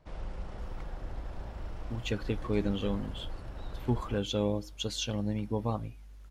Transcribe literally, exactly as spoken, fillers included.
"Uciekł tylko jeden żołnierz, dwóch leżało z przestrzelonymi głowami."